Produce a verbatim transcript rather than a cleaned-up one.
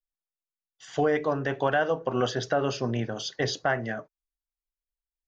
Fue condecorado por los Estados Unidos, España.